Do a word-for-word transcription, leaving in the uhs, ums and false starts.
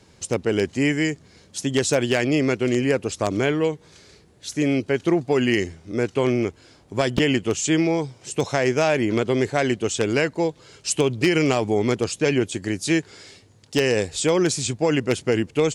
Στα Πελετίδη, στην Κεσαριανή με τον Ηλία το Σταμέλο, στην Πετρούπολη με τον Βαγγέλη το Σίμω, στο Χαϊδάρι με τον Μιχάλη το Σελέκο, στον Τύρναβο με τον Στέλιο Τσικριτσί και σε όλες τις υπόλοιπες περιπτώσεις